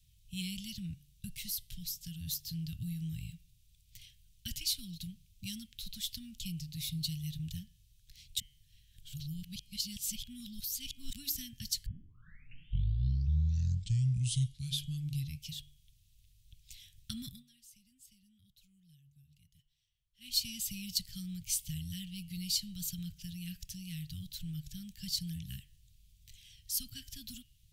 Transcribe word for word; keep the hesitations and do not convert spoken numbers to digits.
Yeğlerim öküz postları üstünde uyumayı. Ateş oldum, yanıp tutuştum kendi düşüncelerimden. Bu yüzden açık. Den uzaklaşmam gerekir. Ama onlar serin serin otururlar gölgede. Her şeye seyirci kalmak isterler ve güneşin basamakları yaktığı yerde oturmaktan kaçınırlar. Sokakta durup